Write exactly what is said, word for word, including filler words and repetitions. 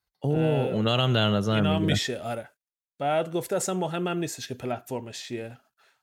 اوه اونا رو هم در نظر میگیره. میشه آره. بعد گفته اصلا مهمم نیستش که پلتفرمش چیه،